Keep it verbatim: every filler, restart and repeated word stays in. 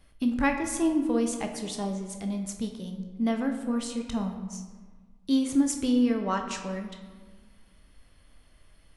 In practicing voice exercises and in speaking, never force your tones. Ease must be your watchword.